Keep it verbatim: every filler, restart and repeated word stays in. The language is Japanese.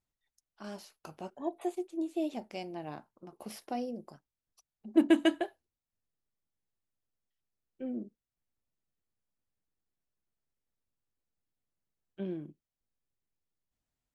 ああ、そっか。爆発させてにせんひゃくえんなら、まあ、コスパいいのか。うん。うん。